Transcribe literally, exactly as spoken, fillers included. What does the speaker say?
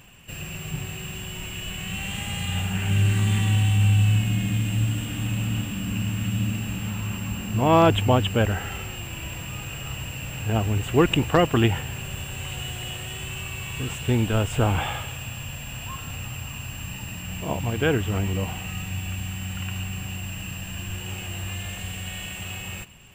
Much, much better. Yeah, when it's working properly, this thing does. Uh, oh, my battery's running low.